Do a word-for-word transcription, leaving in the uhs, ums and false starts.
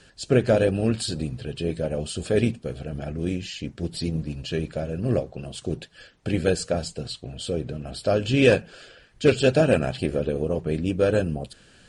spre care mulți dintre cei care au suferit pe vremea lui și puțini din cei care nu l-au cunoscut privesc astăzi cu un soi de nostalgie, cercetarea în arhivele Europei Libere în mod